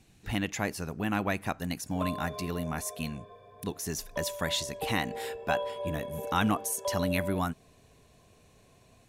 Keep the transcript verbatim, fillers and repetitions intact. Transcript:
penetrate so that when I wake up the next morning, ideally my skin looks as, as fresh as it can. But, you know, I'm not telling everyone